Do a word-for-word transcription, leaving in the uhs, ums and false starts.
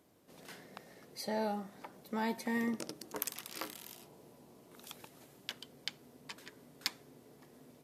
So, it's my turn.